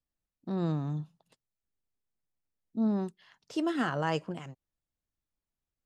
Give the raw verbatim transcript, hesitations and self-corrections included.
อืมอืมที่มหาลัยคุณแอม